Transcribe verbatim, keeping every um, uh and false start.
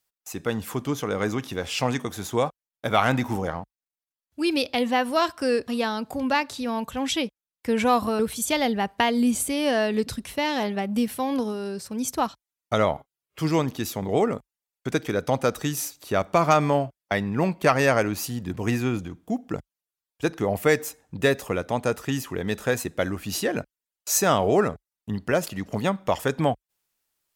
C'est pas une photo sur les réseaux qui va changer quoi que ce soit. Elle va rien découvrir. Hein. Oui, mais elle va voir qu'il y a un combat qui est enclenché. Que genre, euh, l'officiel, elle va pas laisser euh, le truc faire, elle va défendre euh, son histoire. Alors, toujours une question drôle. Peut-être que la tentatrice, qui apparemment a une longue carrière elle aussi de briseuse de couple, peut-être qu'en fait, d'être la tentatrice ou la maîtresse et pas l'officiel, c'est un rôle, une place qui lui convient parfaitement.